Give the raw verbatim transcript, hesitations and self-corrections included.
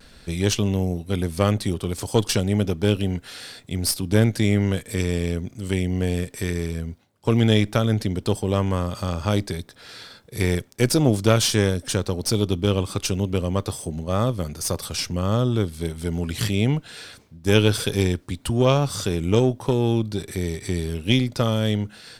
יש לנו רלוונטיות, או לפחות כשאני מדבר עם, עם סטודנטים ועם כל מיני טלנטים בתוך עולם ההייטק, עצם העובדה שכשאתה רוצה לדבר על חדשנות ברמת החומרה והנדסת חשמל ו- ומוליכים, דרך פיתוח, לואו קוד, ריל טיים,